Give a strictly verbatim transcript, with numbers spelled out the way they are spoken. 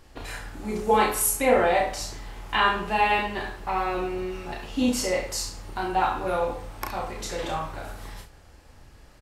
with white spirit and then um, heat it, and that will help it to go darker.